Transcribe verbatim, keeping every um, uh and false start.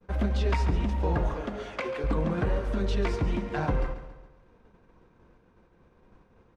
Eventjes niet volgen, ik kom er eventjes niet uit.